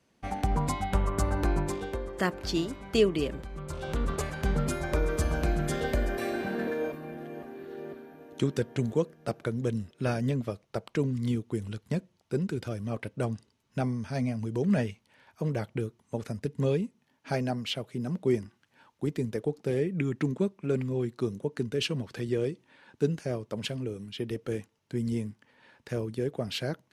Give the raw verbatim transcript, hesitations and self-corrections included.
Tạp chí tiêu điểm. Chủ tịch Trung Quốc Tập Cận Bình là nhân vật tập trung nhiều quyền lực nhất tính từ thời Mao Trạch Đông. Năm hai không một bốn này, ông đạt được một thành tích mới. Hai năm sau khi nắm quyền, Quỹ tiền tệ quốc tế đưa Trung Quốc lên ngôi cường quốc kinh tế số một thế giới, tính theo tổng sản lượng G D P. Tuy nhiên, theo giới quan sát,